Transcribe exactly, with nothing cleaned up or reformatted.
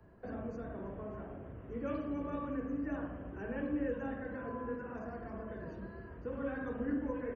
samu sakamakonka idan kuma babu natija a nan ne za ka ga abin da za a saka maka da shi saboda haka mu yi kokari